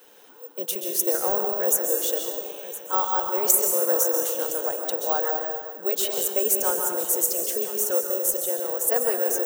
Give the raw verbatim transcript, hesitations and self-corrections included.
introduced their own resolution, uh, a very similar resolution on the right to water, which is based on some existing treaties, so it makes the General Assembly resolution